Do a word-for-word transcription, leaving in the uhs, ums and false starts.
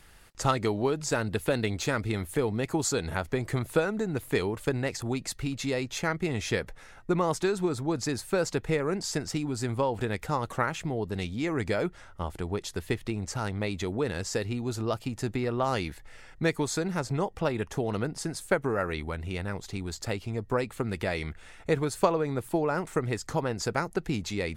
Tiger Woods and defending champion Phil Mickelson have been confirmed in the field for next week's P G A Championship. The Masters was Woods' first appearance since he was involved in a car crash more than a year ago, after which the fifteen-time major winner said he was lucky to be alive. Mickelson has not played a tournament since February, when he announced he was taking a break from the game. It was following the fallout from his comments about the P G A